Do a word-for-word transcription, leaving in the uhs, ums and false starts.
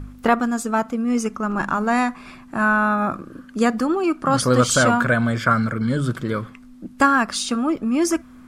треба називати мюзиклами, але е, я думаю просто, Можливо, це що... окремий жанр мюзиклів. Так, що мюзикл